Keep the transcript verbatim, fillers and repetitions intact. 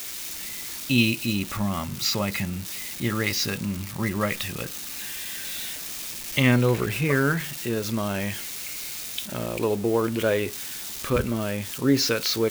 E E P R O M so I can erase it and rewrite to it. And over here is my uh, little board that I put my reset switch